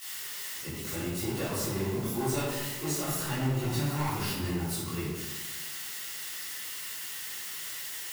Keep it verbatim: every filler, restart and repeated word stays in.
Denn die Qualität der ausgewählten Prosa ist auf keinen literarischen Nenner zu bringen.